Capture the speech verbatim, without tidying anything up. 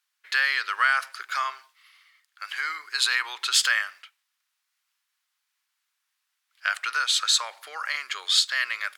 day of the wrath to come, and who is able to stand? After this I saw four angels standing at